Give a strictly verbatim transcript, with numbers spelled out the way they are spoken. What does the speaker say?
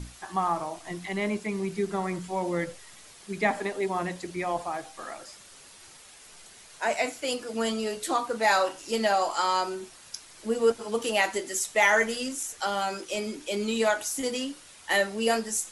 model. And, and anything we do going forward, we definitely want it to be all five boroughs. I, I think when you talk about, you know, um, we were looking at the disparities um, in, in New York City, and we understand